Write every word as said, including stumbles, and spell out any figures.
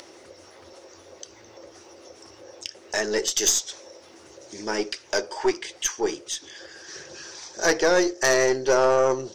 and let's just make a quick tweet. Okay, and um,